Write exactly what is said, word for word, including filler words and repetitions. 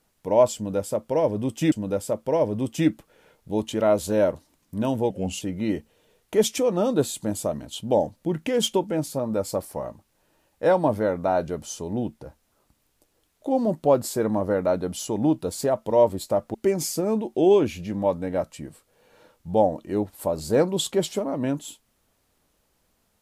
próximo dessa prova, do tipo, dessa prova, do tipo, vou tirar zero, não vou conseguir, questionando esses pensamentos. Bom, por que estou pensando dessa forma? É uma verdade absoluta? Como pode ser uma verdade absoluta se a prova está pensando hoje de modo negativo? Bom, eu fazendo os questionamentos,